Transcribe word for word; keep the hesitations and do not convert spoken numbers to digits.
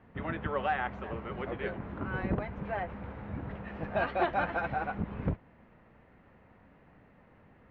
You wanted to relax a little bit. What did okay. you do? I went to bed.